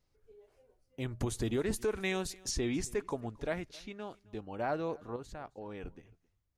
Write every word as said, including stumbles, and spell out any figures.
En posteriores torneos se viste con un traje chino de morado, rosa o verde.